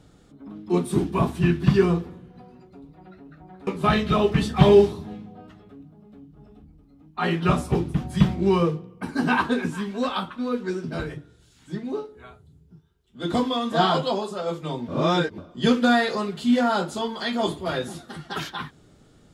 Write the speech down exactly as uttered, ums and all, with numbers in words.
Und super viel Bier. Und Wein glaub ich auch. Einlass um sieben Uhr. sieben Uhr, acht Uhr, wir sind ja nicht. sieben Uhr? Ja. Willkommen bei unserer ja. Autohauseröffnung. Oh. Hyundai und Kia zum Einkaufspreis.